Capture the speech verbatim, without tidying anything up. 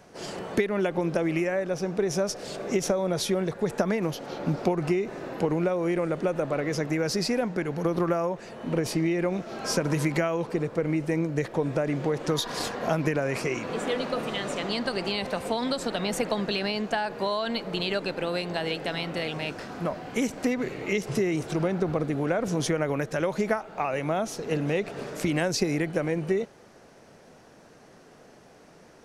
Pero en la contabilidad de las empresas esa donación les cuesta menos porque por un lado dieron la plata para que esa actividad se hicieran, pero por otro lado recibieron certificados que les permiten descontar impuestos ante la D G I. ¿Es el único financiamiento que tienen estos fondos o también se complementa con dinero que provenga directamente del M E C? No, este, este instrumento en particular funciona con esta lógica. Además, el M E C financia directamente